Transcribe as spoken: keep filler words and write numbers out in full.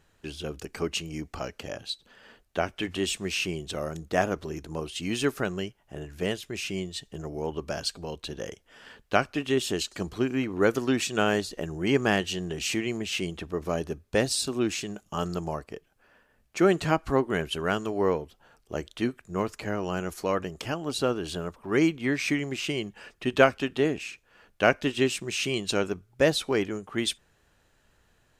of the Coaching You podcast. Doctor Dish machines are undoubtedly the most user-friendly and advanced machines in the world of basketball today. Doctor Dish has completely revolutionized and reimagined the shooting machine to provide the best solution on the market. Join top programs around the world like Duke, North Carolina, Florida, and countless others and upgrade your shooting machine to Doctor Dish. Doctor Dish machines are the best way to increase